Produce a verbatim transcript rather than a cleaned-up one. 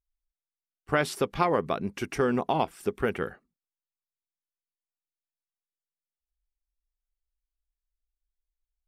Press the power button to turn off the printer.